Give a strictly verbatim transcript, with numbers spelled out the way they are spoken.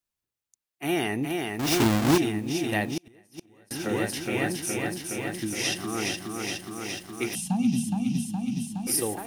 And, and she knew that her chance to shine. Excited, excited, excited, excited. So